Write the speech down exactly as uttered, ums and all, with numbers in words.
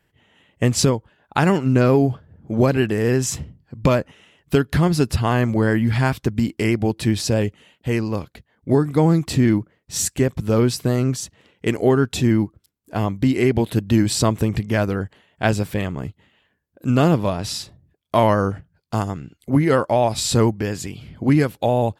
And so I don't know what it is, but there comes a time where you have to be able to say, hey, look, we're going to skip those things in order to um, be able to do something together as a family. None of us are, um, we are all so busy. We have all